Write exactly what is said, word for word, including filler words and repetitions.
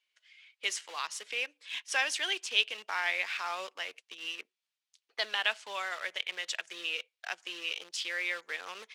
his philosophy. So I was really taken by how like the the metaphor or the image of the of the interior room